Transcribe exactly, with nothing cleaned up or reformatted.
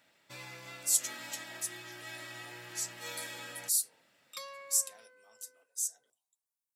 Strange hands were moving along the curve of the sword, from Scarlet mounted on his saddle.